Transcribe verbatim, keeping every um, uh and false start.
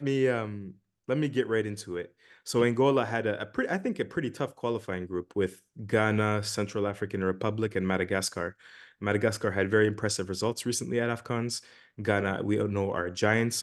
me um let me get right into it. So Angola had a, a pretty, I think, a pretty tough qualifying group with Ghana, Central African Republic, and Madagascar. Madagascar had very impressive results recently at AFCONs. Ghana, we know, are giants.